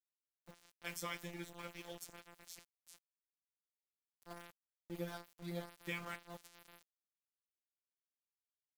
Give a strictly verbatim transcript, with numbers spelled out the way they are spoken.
And so I think it is one of the ultimate machines. Uh, yeah, yeah, damn right.